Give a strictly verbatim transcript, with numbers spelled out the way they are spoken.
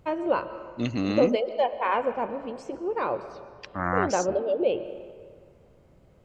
Quase lá. Então, Uhum. dentro da casa tava vinte e cinco graus. Eu Ah, andava sim. normalmente.